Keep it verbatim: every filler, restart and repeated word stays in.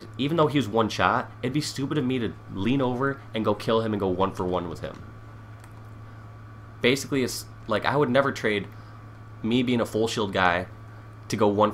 even though he was one shot, it'd be stupid of me to lean over and go kill him and go one for one with him. Basically, it's like I would never trade me being a full shield guy to go one